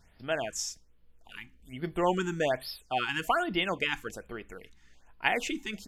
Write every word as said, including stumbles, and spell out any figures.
Jimenez, you can throw him in the mix. Uh, and then finally, Daniel Gafford's at three three. I actually think